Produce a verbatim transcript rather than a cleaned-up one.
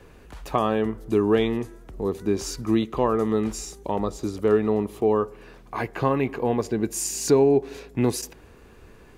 time, the ring with this Greek ornaments, Omas is very known for. Iconic Omas nib, it's so nostalgic.